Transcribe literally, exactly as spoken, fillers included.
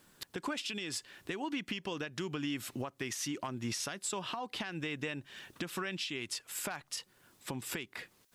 The question is, there will be people that do believe what they see on these sites, so how can they then differentiate fact from fake?